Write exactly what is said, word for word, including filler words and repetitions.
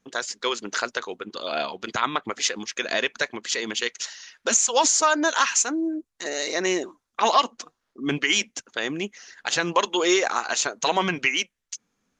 انت عايز تتجوز بنت خالتك او بنت او بنت عمك، ما فيش مشكله، قريبتك ما فيش اي مشاكل. بس وصى ان الاحسن آه، يعني على الارض من بعيد، فاهمني؟ عشان برضو ايه، ع- عشان طالما من بعيد